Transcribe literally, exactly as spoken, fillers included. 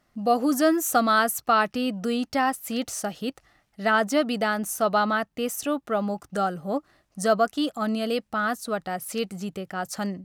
Bahujan Samaj party दुईटा सिटसहित राज्य विधानसभामा तेस्रो प्रमुख दल हो जबकि अन्यले पाँचवटा सिट जितेका छन्।